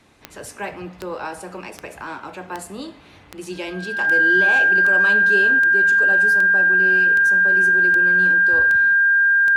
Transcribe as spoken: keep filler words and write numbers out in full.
Subscribe untuk uh, Celcom Express uh, Ultrapass ni. Lizzie janji tak ada lag bila korang main game. Dia cukup laju sampai boleh sampai Lizzie boleh guna ni untuk